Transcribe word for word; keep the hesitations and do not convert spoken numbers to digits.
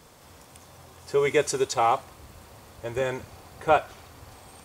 till we get to the top, and then cut